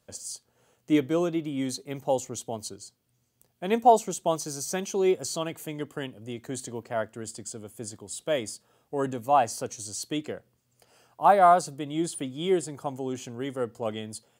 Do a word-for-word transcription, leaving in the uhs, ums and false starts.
the ability to use impulse responses. An impulse response is essentially a sonic fingerprint of the acoustical characteristics of a physical space or a device such as a speaker. I Rs have been used for years in convolution reverb plugins